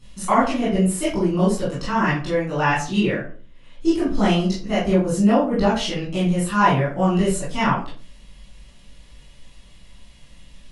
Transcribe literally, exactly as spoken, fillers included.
Archer had been sickly most of the time during the last year. He complained that there was no reduction in his hire on this account.